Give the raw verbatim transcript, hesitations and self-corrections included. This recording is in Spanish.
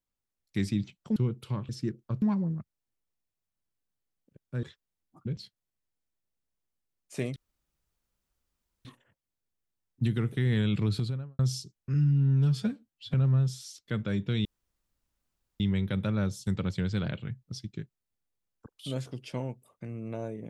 que decir, ¿cómo tú vas a decir? ¿Ves? Sí. Yo creo que el ruso suena más, mm, no sé, suena más cantadito y, y me encantan las entonaciones de la R, así que... No escucho con nadie.